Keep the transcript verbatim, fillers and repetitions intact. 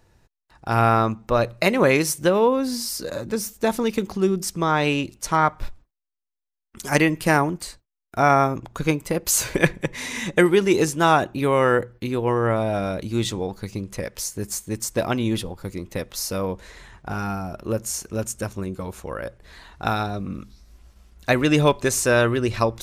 Um, but anyways, those uh, this definitely concludes my top. I didn't count um, cooking tips. It really is not your your uh, usual cooking tips. It's it's the unusual cooking tips. So uh, let's let's definitely go for it. Um, I really hope this uh, really helps